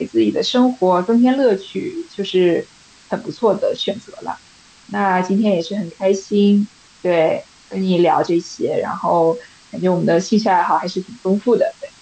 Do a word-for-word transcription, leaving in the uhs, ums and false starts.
给自己的生活增添乐趣，就是很不错的选择了。那今天也是很开心，对，跟你聊这些，然后感觉我们的兴趣爱好还是挺丰富的，对。